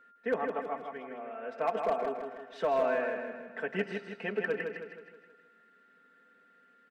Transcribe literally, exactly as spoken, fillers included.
Det er jo ham, der fremsvinger straffesparket. Så øh, kredit, kæmpe kredit.